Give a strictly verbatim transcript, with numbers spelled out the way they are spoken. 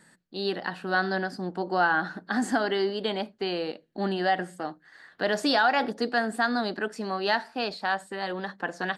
ir ayudándonos un poco a, a sobrevivir en este universo. Pero sí, ahora que estoy pensando en mi próximo viaje, ya sé de algunas personas